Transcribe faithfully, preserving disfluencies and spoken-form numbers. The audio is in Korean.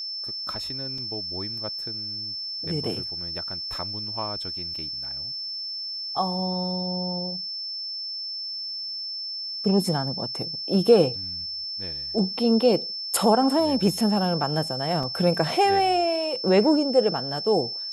그 가시는 뭐 모임 같은 멤버들 네네. 보면 약간 다문화적인 게 있나요? 어, 그러진 않은 것 같아요. 이게 음, 네네. 웃긴 게 저랑 성향이 네네. 비슷한 사람을 만나잖아요. 그러니까 네네. 해외 외국인들을 만나도